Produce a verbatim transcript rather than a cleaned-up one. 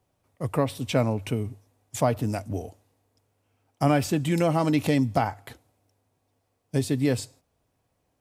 across the channel to fight in that war. And I said, do you know how many came back? They said, yes,